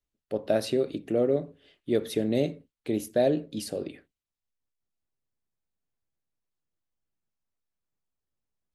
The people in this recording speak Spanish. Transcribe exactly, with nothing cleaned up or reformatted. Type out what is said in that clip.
potasio y cloro, y opción E, cristal y sodio.